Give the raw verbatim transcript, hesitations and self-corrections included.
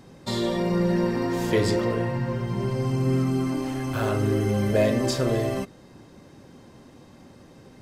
physically and mentally